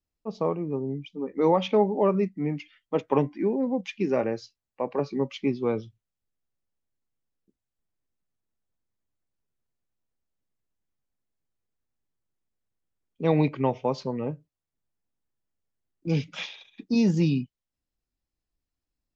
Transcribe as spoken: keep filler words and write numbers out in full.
Dinossauro, exatamente, também. Eu acho que é o Ordem de Mimos. Mas pronto, eu, eu vou pesquisar essa. Para a próxima eu pesquiso essa. É um iconofóssil, não é? Easy.